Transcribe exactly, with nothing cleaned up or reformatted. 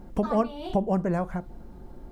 ผมโอนผมโอนไปแล้วครับ